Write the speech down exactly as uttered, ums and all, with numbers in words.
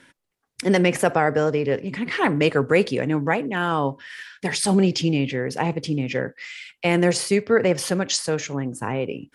And that makes up our ability to, you can kind of make or break you. I know right now there's so many teenagers. I have a teenager and they're super, they have so much social anxiety.